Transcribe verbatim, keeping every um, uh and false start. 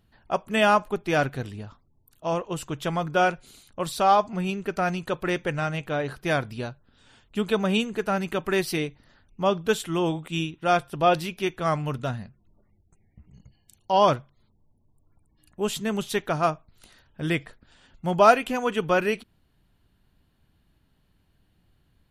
اپنے آپ کو تیار کر لیا اور اس کو چمکدار اور صاف مہین کتانی کپڑے پہنانے کا اختیار دیا، کیونکہ مہین کتانی کپڑے سے مقدس لوگوں کی راست بازی کے کام مردہ ہیں۔ اور اس نے مجھ سے کہا، لکھ، مبارک ہیں وہ جو برے